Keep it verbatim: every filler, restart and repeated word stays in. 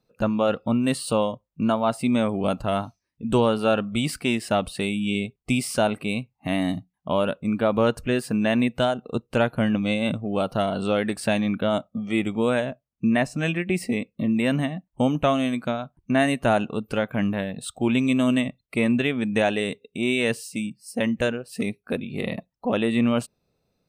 सितंबर उन्नीस सौ नवासी में हुआ था। दो हज़ार बीस के हिसाब से ये तीस साल के हैं और इनका बर्थ प्लेस नैनीताल उत्तराखंड में हुआ था। ज़ोडिएक साइन इनका विर्गो है। नेशनलिटी से इंडियन है। होम टाउन इनका नैनीताल उत्तराखंड है। स्कूलिंग इन्होंने केंद्रीय विद्यालय ए एस सी सेंटर से करी है। College university